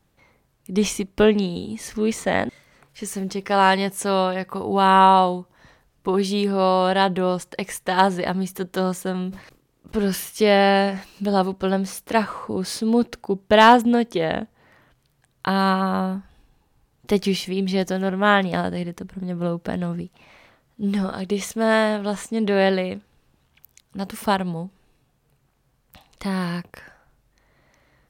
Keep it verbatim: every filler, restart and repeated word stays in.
když si plní svůj sen, že jsem čekala něco jako wow, božího, radost, extázy a místo toho jsem prostě byla v úplném strachu, smutku, prázdnotě a teď už vím, že je to normální, ale tehdy to pro mě bylo úplně nový. No a když jsme vlastně dojeli na tu farmu, tak